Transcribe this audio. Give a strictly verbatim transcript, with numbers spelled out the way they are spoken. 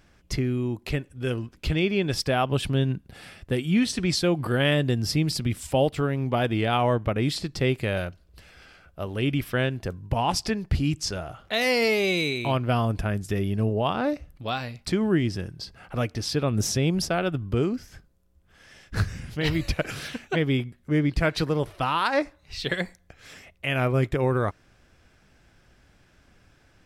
to can, the Canadian establishment that used to be so grand and seems to be faltering by the hour. But I used to take a a lady friend to Boston Pizza. Hey! On Valentine's Day. You know why? Why? Two reasons. I'd like to sit on the same side of the booth. maybe, t- maybe, maybe touch a little thigh. Sure. And I'd like to order a